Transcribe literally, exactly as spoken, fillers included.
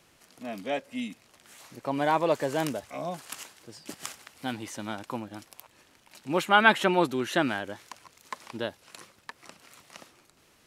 Nem, vedd ki. De kamerával a kezembe? Aha. Ez nem hiszem el, komolyan. Most már meg sem mozdul sem erre. De.